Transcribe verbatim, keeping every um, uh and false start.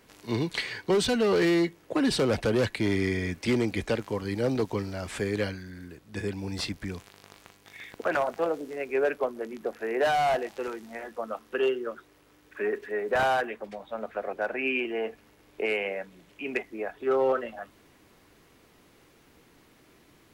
Uh-huh. Gonzalo, eh, ¿cuáles son las tareas que tienen que estar coordinando con la federal desde el municipio? Bueno, todo lo que tiene que ver con delitos federales, todo lo que tiene que ver con los predios federales, como son los ferrocarriles, eh, investigaciones,